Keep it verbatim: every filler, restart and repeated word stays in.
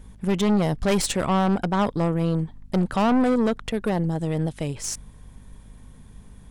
Virginia placed her arm about Lorraine and calmly looked her grandmother in the face.